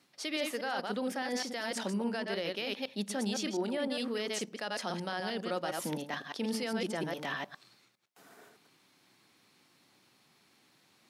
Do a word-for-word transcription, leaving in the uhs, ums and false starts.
씨비에스가 부동산 시장의 전문가들에게 이천이십오 년 이후의 집값 전망을 물어봤습니다. 김수영 기자입니다.